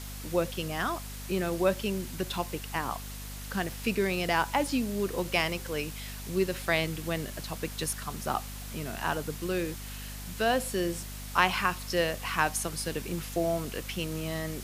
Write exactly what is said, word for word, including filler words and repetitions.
working out, you know, working the topic out, kind of figuring it out as you would organically with a friend when a topic just comes up, you know, out of the blue, versus I have to have some sort of informed opinion,